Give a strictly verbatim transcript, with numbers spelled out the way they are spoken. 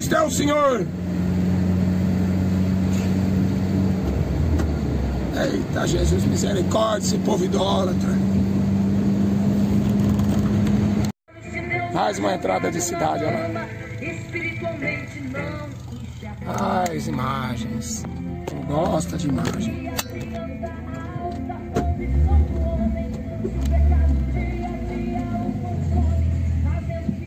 Está o senhor. Eita, Jesus, misericórdia, esse povo idólatra. Mais uma entrada de cidade, olha lá. As imagens. Eu gosto de imagem.